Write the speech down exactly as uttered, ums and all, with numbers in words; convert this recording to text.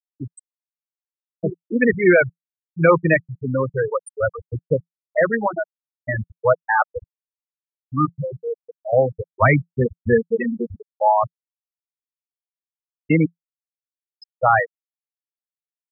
even if you have no connection to the military whatsoever, because everyone understands what happens through COVID, all the rights that, that, that individuals lost, any society.